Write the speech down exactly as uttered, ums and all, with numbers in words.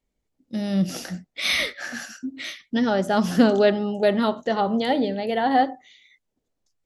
Ừ. Nói hồi xong quên quên, không tôi không nhớ gì mấy cái đó hết.